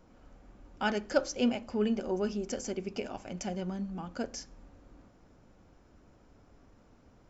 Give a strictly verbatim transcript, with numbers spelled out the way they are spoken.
are the curbs aimed at cooling the overheated certificate of entitlement market